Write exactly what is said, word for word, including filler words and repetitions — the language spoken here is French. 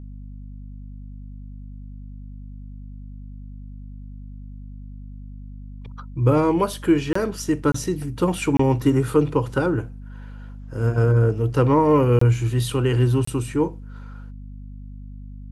Ben, moi, ce que j'aime, c'est passer du temps sur mon téléphone portable. Euh, notamment, euh, je vais sur les réseaux sociaux.